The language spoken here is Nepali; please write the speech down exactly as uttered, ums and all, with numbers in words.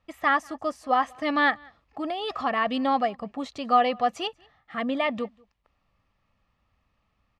सासूको स्वास्थ्यमा कुनै खराबी नभएको पुष्टि गरेपछि हामीलाई ढुक्